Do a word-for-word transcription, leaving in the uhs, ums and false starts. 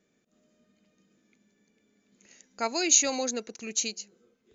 кого еще можно подключить